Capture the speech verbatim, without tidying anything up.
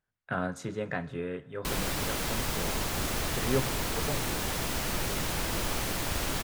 啊，期间感觉有很多比较生活，就是有很多活动。